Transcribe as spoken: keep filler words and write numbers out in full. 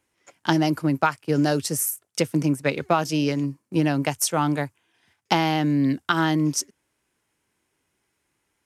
And then coming back, you'll notice different things about your body and, you know, and get stronger. Um, and